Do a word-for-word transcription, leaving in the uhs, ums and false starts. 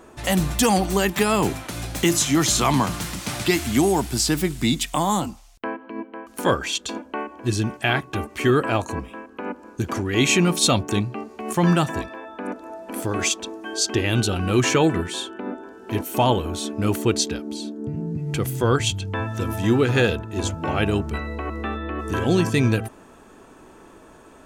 and don't let go. It's your summer. Get your Pacific Beach on. First is an act of pure alchemy, the creation of something from nothing. First stands on no shoulders. It follows no footsteps. To first, the view ahead is wide open. The only thing that